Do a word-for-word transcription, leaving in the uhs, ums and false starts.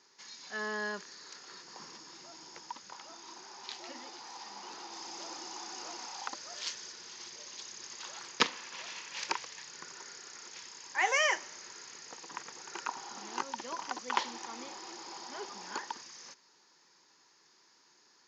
Uh, I live! No, Jolt is leaking from it. No, it's not.